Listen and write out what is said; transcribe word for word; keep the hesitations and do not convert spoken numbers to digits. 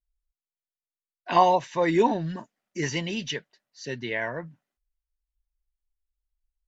"Al-Fayoum is in Egypt," said the Arab.